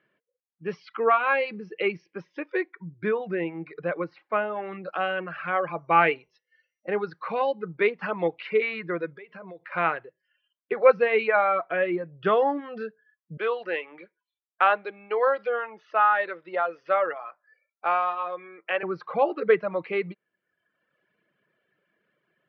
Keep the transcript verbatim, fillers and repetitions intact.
describes a specific building that was found on Har Habayit, and it was called the Beit HaMoked or the Beit HaMokad. It was a, uh, a domed building on the northern side of the Azara, um, and it was called the Beit HaMoked